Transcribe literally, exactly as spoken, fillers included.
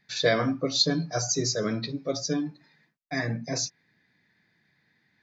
seven percent, S C seventeen percent, and S